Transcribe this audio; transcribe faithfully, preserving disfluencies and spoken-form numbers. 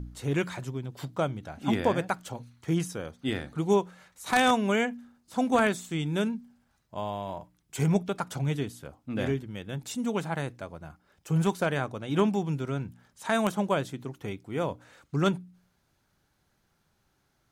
죄를 가지고 있는 국가입니다. 형법에 예. 딱 돼 있어요. 예. 그리고 사형을 선고할 수 있는 어, 죄목도 딱 정해져 있어요. 네. 예를 들면은 친족을 살해했다거나 존속 살해하거나 이런 부분들은 사형을 선고할 수 있도록 돼 있고요. 물론